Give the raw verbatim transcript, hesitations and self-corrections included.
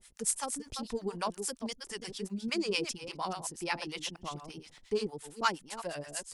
The Southern people will not submit to the humiliating demands of the Abolition Party. They will fight first.